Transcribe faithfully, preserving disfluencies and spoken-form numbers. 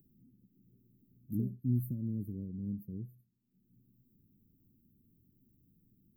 You, you saw me as a white man first.